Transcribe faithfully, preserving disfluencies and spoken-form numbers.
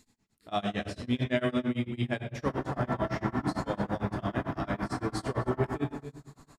Uh, yes, me and Marilyn, we, we had a trouble tying our shoes for a long time. I still struggle with it.